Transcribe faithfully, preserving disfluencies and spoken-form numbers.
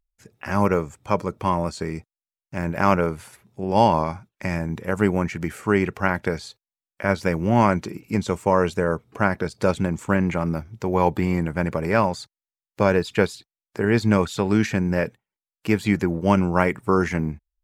out of public policy and out of law, and everyone should be free to practice as they want, insofar as their practice doesn't infringe on the, the well-being of anybody else. But it's just, there is no solution that gives you the one right version